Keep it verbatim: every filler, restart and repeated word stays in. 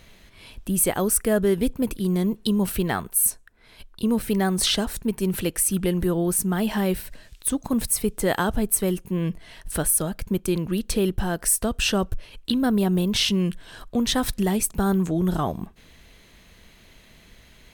Diese Ausgabe widmet Ihnen Immofinanz. Immofinanz schafft mit den flexiblen Büros MyHive zukunftsfitte Arbeitswelten, versorgt mit den Retailparks StopShop immer mehr Menschen und schafft leistbaren Wohnraum.